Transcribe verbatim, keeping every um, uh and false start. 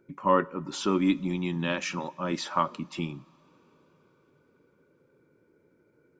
part of the Soviet Union national ice hockey team.